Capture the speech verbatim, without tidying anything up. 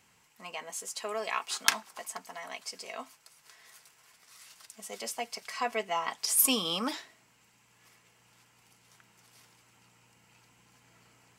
and again, this is totally optional, but something I like to do, is I just like to cover that seam